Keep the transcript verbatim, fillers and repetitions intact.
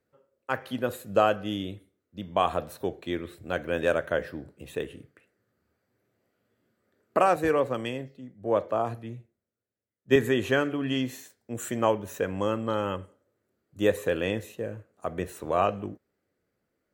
aqui na cidade de Barra dos Coqueiros, na Grande Aracaju, em Sergipe. Prazerosamente, boa tarde, desejando-lhes um final de semana de excelência, abençoado.